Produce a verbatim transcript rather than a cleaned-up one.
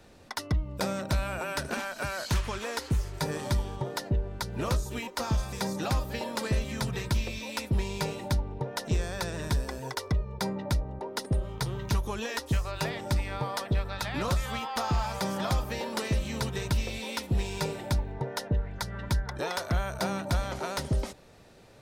Uh, uh, uh, uh, uh, chocolate. Hey. No sweet past this loving where you they give me. Yeah. Chocolate. Chocolate, yo, chocolate. No sweet past this loving where you they give me. Yeah, uh, uh, uh, uh.